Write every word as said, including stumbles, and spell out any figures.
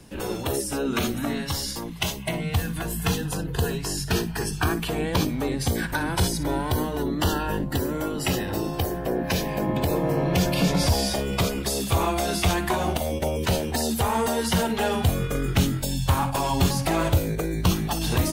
Whistling this, everything's in place, cause I can't miss. I smile at my girls and blow them a kiss. As far as I go, as far as I know,